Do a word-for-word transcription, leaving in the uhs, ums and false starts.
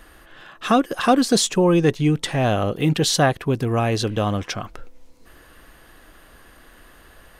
How, do, how does the story that you tell intersect with the rise of Donald Trump?